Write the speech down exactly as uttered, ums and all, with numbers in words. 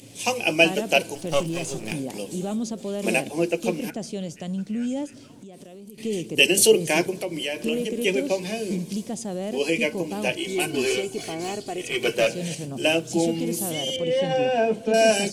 para profesionalidad social. Y vamos a poder ver qué prestaciones están incluidas y a través de qué decretos. ¿Qué decretos implica saber qué copago tiene, si hay que pagar para esas prestaciones o no? Si yo quiero saber, por ejemplo, qué prestaciones